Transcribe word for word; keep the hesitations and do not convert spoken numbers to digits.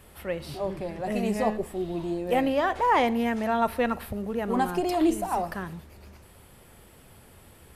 fresh. Okay, lakini uh, sio kufungulia wewe. Yaani ya, da yani amelala afu yana kufungulia. Unafikiri hiyo ni sawa?